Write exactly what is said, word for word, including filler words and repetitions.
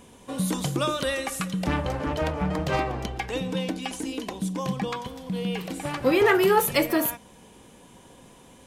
Sus flores de bellísimos colores. Muy bien amigos, esto es